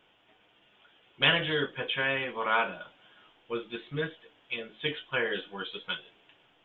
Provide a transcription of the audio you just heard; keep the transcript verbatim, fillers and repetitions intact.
Manager Petr Vorada was dismissed and six players were suspended.